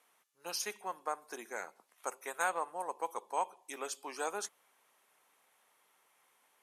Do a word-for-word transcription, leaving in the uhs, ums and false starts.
No sé quant vam trigar, perquè anava molt a poc a poc i les pujades...